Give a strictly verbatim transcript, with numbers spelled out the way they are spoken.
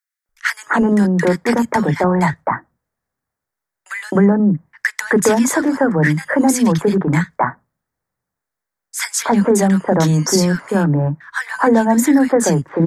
하는 눈도 뚜렷하게 떠올랐다. 물론 그 또한 책에서 본 흔한 모습이긴 했다. 산신령처럼 긴 수염에 헐렁한 흰옷을 걸친